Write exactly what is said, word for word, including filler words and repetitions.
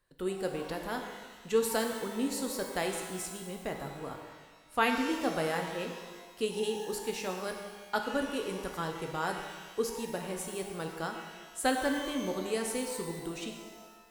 توئی کا بیٹا تھا جو سن انیس سو ستائیس عیسوی میں پیدا ہوا۔ فائنڈلی کا بیان ہے کہ یہ اس کے شوہر اکبر کے انتقال کے بعد اس کی بحیثیت ملکہ سلطنت مغلیہ سے سبکدوشی